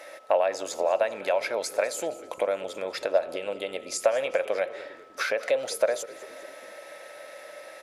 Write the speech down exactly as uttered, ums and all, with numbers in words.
ale aj so zvládaním ďalšieho stresu, ktorému sme už teda dennodenne vystavení, pretože všetkému stresu